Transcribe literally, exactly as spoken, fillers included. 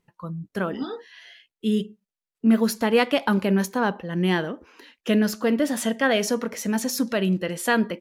control. Uh-huh. Y me gustaría que, aunque no estaba planeado, que nos cuentes acerca de eso porque se me hace súper interesante.